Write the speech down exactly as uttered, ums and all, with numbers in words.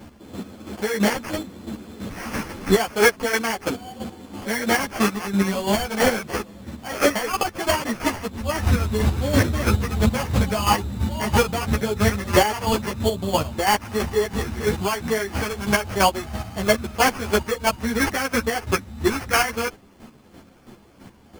Terry Matson? Yeah, so that's Terry Matson. Terry Matson in the eleven innings. And how much of that is just the pressure of the force, the best of the guy, and to about to go down and battle into full blood? That's just it. It's, it's right there. He said it in a nutshell. And then the pressures of getting up through. These guys are desperate. These guys are